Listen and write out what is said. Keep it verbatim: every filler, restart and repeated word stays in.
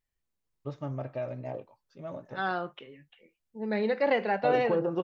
los me han marcado en algo, ¿sí me hago entender? Ah, ok, ok. Me imagino que retrato Tal cual, de... tanto